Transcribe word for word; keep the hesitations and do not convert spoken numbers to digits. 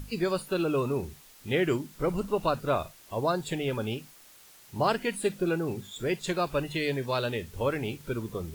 ఈ వ్యవస్థలలోనూ నేడు ప్రభుత్వ పాత్ర అవాంఛనీయమని, మార్కెట్ శక్తులను స్వేచ్ఛగా పనిచేయనివ్వాలనే ధోరణి పెరుగుతోంది.